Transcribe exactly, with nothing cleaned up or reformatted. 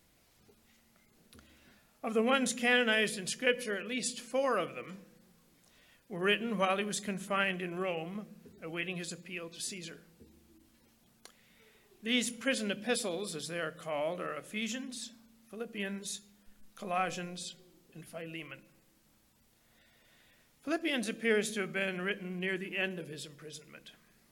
Of the ones canonized in Scripture, at least four of them were written while he was confined in Rome, awaiting his appeal to Caesar. These prison epistles, as they are called, are Ephesians, Philippians, Colossians, and Philemon. Philippians appears to have been written near the end of his imprisonment.